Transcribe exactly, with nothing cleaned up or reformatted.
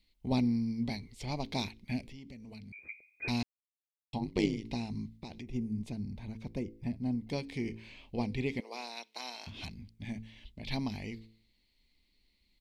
วันแบ่งสภาพอากาศนะฮะที่เป็นวันของปีตามปฏิทินจันทรคตินะนั่นก็คือวันที่เรียกกันว่าต้าหันนะฮะถ้าหมาย